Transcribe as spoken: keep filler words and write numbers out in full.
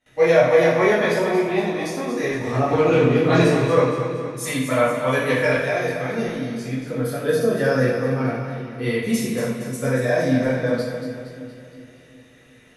Voy a, voy a, voy a pensar muy bien en esto, este, para poder reunir planes a futuro. Sí, para poder viajar allá a España y seguir conversando esto ya de forma eh, física, estar allá y ver las cosas.